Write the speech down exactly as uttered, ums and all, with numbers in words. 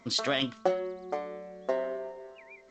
strength.